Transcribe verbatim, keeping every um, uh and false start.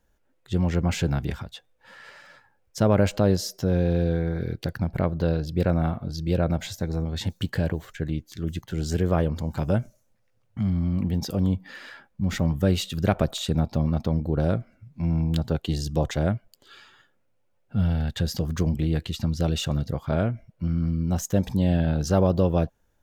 gdzie może maszyna wjechać. Cała reszta jest tak naprawdę zbierana, zbierana przez tak zwanych właśnie pickerów, czyli ludzi, którzy zrywają tą kawę, więc oni muszą wejść, wdrapać się na tą, na tą górę, na to jakieś zbocze, często w dżungli, jakieś tam zalesione trochę, następnie załadować